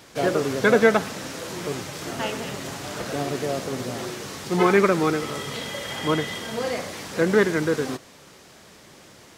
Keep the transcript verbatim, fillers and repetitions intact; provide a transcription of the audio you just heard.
ചേട്ടാ ചേട്ടാ മോനെ കൂടെ മോനെ മോനെ രണ്ടുപേരും രണ്ടുപേരും